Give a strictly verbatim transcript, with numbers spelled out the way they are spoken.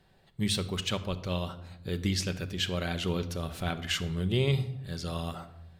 műszakos csapata díszletet is varázsolt a Fabrishó mögé. Ez a